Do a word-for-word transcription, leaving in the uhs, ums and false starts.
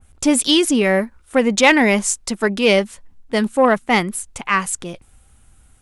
'Tis easier for the generous to forgive than for offense to ask it.